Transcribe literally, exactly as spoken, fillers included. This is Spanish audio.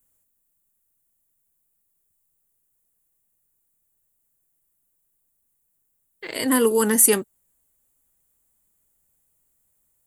En algunas siempre.